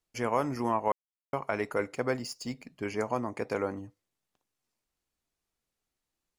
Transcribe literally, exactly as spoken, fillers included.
Gérone joue un rôle majeur à l'école kabbalistique de Gérone en Catalogne.